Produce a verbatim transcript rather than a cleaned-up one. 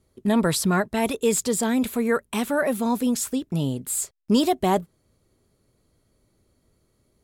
Number Smart Bed is designed for your ever-evolving sleep needs. Need a bed